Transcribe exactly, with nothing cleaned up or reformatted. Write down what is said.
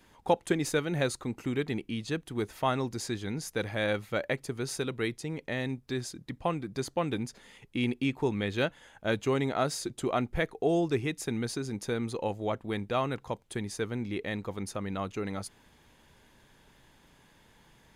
COP twenty-seven has concluded in Egypt with final decisions that have uh, activists celebrating and dis- despondent in equal measure. Uh, joining us to unpack all the hits and misses in terms of what went down at COP twenty-seven, Leanne Govinsamy now joining us.